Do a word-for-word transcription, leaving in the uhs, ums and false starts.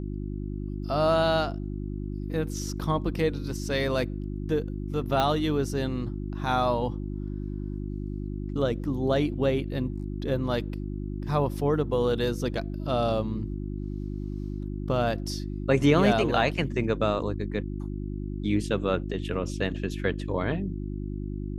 Uh, it's complicated to say. Like the the value is in how like lightweight and and like how affordable it is. Like um, but like the only yeah, thing like, I can think about like a good use of a digital synth is for touring.